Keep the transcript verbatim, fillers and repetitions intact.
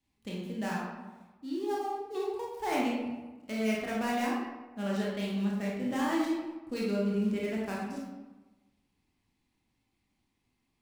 tem que dar. E ela não consegue é, trabalhar, ela já tem uma certa idade, cuidou a vida inteira da casa